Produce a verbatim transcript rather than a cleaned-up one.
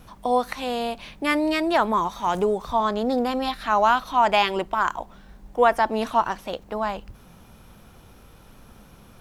โอเคงั้นงั้นเดี๋ยวหมอขอดูคอนิดนึงได้ไหมคะว่าคอแดงหรือเปล่ากลัวจะมีคออักเสบด้วย